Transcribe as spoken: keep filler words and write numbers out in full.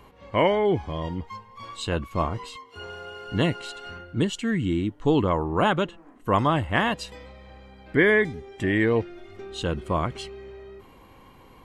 "Ho-hum," said Fox. Next, Mister Yi pulled a rabbit from a hat. "Big deal," said Fox.